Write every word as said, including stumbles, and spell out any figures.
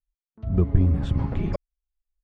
The Penis Monkey.